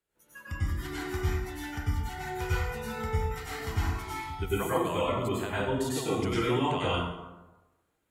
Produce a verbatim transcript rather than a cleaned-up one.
The front garden was handled so during lockdown.